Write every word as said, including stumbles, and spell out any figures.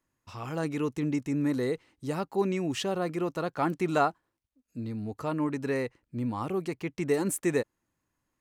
ಹಾಳಾಗಿರೋ ತಿಂಡಿ ತಿಂದ್ಮೇಲೆ ಯಾಕೋ ನೀವ್ ಹುಷಾರಾಗಿರೋ ಥರ ಕಾಣ್ತಿಲ್ಲ. ನಿಮ್ ಮುಖ ನೋಡಿದ್ರೆ ನಿಮ್ ಆರೋಗ್ಯ ಕೆಟ್ಟಿದೆ ಅನ್ಸ್ತಿದೆ.